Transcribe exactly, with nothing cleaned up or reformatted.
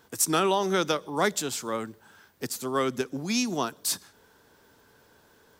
It's no longer the righteous road. It's the road that we want.